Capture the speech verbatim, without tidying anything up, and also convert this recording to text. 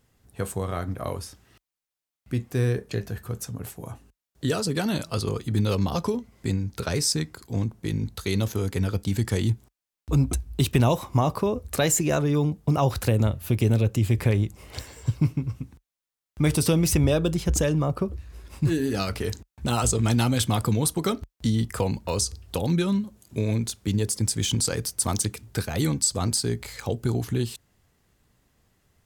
hervorragend aus. Bitte stellt euch kurz einmal vor. Ja, sehr gerne. Also ich bin der Marco, bin dreißig und bin Trainer für generative K I. Und ich bin auch Marco, dreißig Jahre jung und auch Trainer für generative K I. Möchtest du ein bisschen mehr über dich erzählen, Marco? Ja, okay. Na, also mein Name ist Marco Moosbrugger. Ich komme aus Dornbirn und bin jetzt inzwischen seit zwanzig dreiundzwanzig hauptberuflich